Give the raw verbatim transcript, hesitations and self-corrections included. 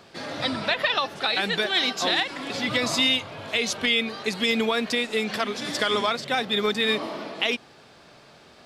And Becherovka, is and it really Czech? Oh, as you can see, it's been, it's been invented in Karl Karlovarska, it's been invented in eight